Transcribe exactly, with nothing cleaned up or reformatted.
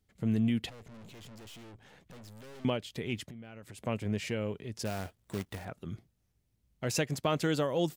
from the new telecommunications issue. Thanks very much to H P Matter for sponsoring the show. It's uh, great to have them. Our second sponsor is our old